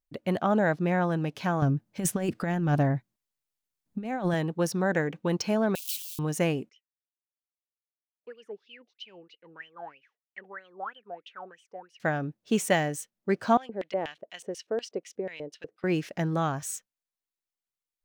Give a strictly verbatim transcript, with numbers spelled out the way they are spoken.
in honor of Marilyn McCallum, his late grandmother. Marilyn was murdered when Taylor McCallum was eight. It was a huge change in my life, and where a lot of my trauma stems from, he says, recalling her death as his first experience with grief and loss.